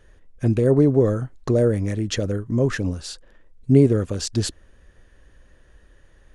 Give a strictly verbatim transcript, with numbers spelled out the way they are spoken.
And there we were, glaring at each other, motionless, neither of us dis-